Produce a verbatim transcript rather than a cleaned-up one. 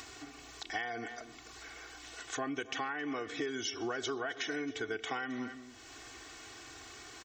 And from the time of his resurrection to the time